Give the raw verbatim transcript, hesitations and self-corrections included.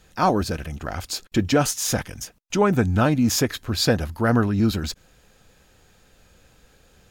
hours editing drafts to just seconds. Join the ninety-six percent of Grammarly users